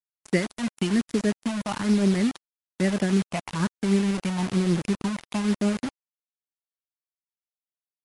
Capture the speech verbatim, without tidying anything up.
selbst in Szene zu setzen bei einem Moment, wäre da nicht der Arzt derjenige, den man in den Mittelpunkt stellen sollte?